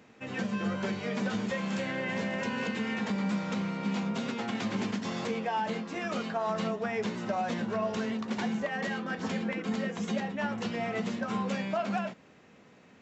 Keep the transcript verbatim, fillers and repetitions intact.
We got into a car away, we started rolling. I said, how much you paid for this? He said, nothing, man, it's stolen.